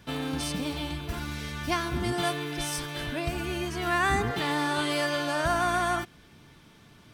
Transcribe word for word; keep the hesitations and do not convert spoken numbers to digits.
Got me looking so crazy right now. Your love